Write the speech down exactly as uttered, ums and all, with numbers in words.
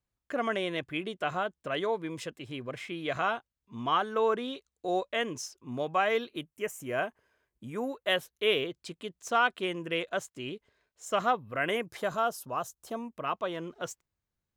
आक्रमणेन पीडितः त्रयोविंशतिः वर्षीयः माल्लोरी ओवेन्स् मोबैल् इत्यस्य यू एस् ए चिकित्साकेन्द्रे अस्ति, सः व्रणेभ्यः स्वास्थ्यं प्रापयन् अस्ति।